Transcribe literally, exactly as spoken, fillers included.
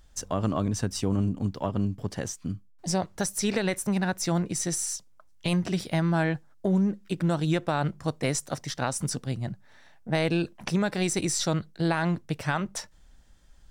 euren Organisationen und euren Protesten? Also das Ziel der letzten Generation ist es, endlich einmal unignorierbaren Protest auf die Straßen zu bringen. Weil Klimakrise ist schon lang bekannt.